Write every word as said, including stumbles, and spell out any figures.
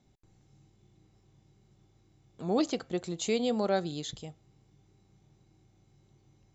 мультик приключения муравьишки